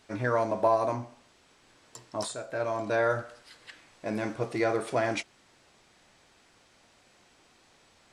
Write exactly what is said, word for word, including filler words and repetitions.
here on the bottom. I'll set that on there and then put the other flange